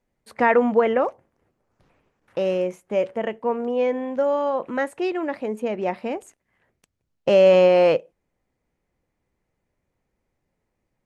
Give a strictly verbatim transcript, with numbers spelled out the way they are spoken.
buscar un vuelo, este, te recomiendo, más que ir a una agencia de viajes, eh,